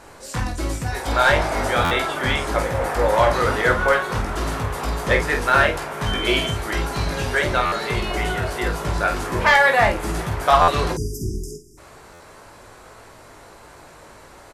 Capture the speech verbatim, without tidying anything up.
It's nine, you're on H three coming from Pearl Harbor or the airport. Exit nine to eighty-three. Straight down on eighty-three, you'll see us on the side of the road. Paradise. Kahalo.